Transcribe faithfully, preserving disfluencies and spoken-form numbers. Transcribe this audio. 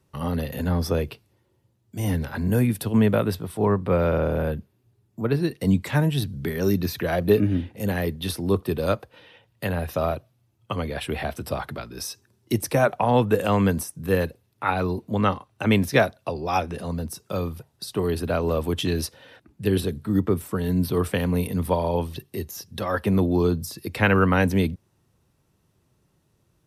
on it. And I was like, man, I know you've told me about this before, but what is it? And you kind of just barely described it. Mm-hmm. And I just looked it up and I thought, oh my gosh, we have to talk about this. It's got all of the elements that I, well, not, I mean, it's got a lot of the elements of stories that I love, which is there's a group of friends or family involved. It's dark in the woods. It kind of reminds me of